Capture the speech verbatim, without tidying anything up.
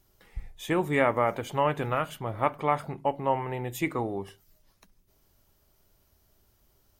Sylvia waard de sneintenachts mei hartklachten opnommen yn it sikehûs.